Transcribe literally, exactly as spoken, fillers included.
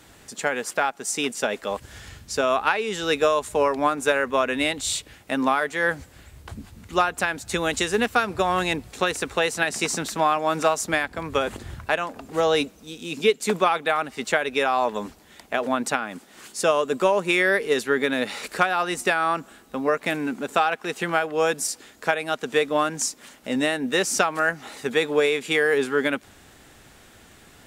to try to stop the seed cycle. So I usually go for ones that are about an inch and larger, a lot of times two inches, and if I'm going in place to place and I see some smaller ones, I'll smack them, but I don't really, you get too bogged down if you try to get all of them at one time. So the goal here is we're going to cut all these down. Been working methodically through my woods, cutting out the big ones, and then this summer, the big wave here is we're going to